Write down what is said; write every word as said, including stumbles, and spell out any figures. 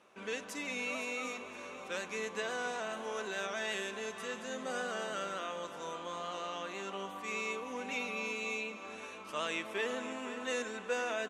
متين فقداه العين تدمع وضماير في ونين، خايف ان البعد